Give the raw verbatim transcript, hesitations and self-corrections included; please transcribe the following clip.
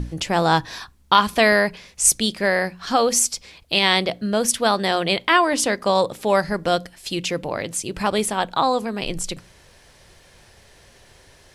Trella, author, speaker, host, and most well-known in our circle for her book, Future Boards. You probably saw it all over my Instagram.